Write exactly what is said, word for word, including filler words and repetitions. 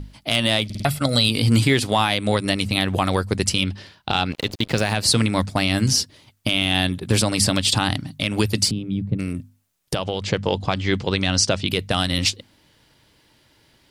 And I definitely, and here's why more than anything I'd want to work with a team. Um, it's because I have so many more plans and there's only so much time. And with a team, you can double, triple, quadruple the amount of stuff you get done in